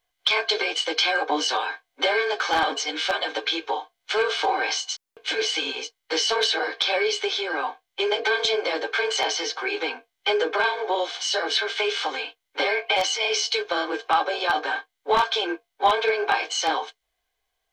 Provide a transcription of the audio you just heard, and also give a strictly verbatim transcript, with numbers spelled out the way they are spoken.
Captivates the terrible czar. There in the clouds in front of the people, through forests, through seas, the sorcerer carries the hero. In the dungeon there the princess is grieving, and the brown wolf serves her faithfully. There is a stupa with Baba Yaga, walking, wandering by itself.